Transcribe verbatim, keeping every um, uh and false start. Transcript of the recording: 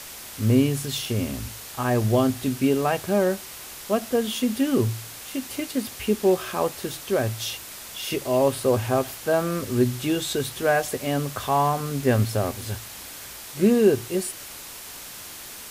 Miss Shin. I want to be like her. What does she do? She teaches people how to stretch. She also helps them reduce stress and calm themselves. Good. It's